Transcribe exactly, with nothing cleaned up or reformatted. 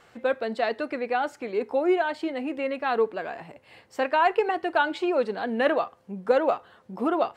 पर पंचायतों के विकास के लिए कोई राशि नहीं देने का आरोप लगाया है। सरकार की महत्वाकांक्षी योजना नरवा, गरुआ, घुरवा,